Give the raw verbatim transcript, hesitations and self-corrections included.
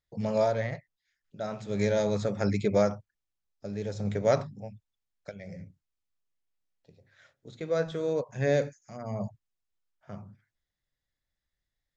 वो मंगवा रहे हैं। डांस वगैरह वो सब हल्दी के बाद, हल्दी रस्म के बाद वो कर लेंगे। ठीक है। उसके बाद जो है, हाँ हाँ,